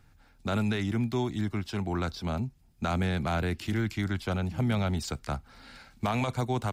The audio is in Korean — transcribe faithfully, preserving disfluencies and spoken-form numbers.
나는 내 이름도 읽을 줄 몰랐지만 남의 말에 귀를 기울일 줄 아는 현명함이 있었다. 막막하고 답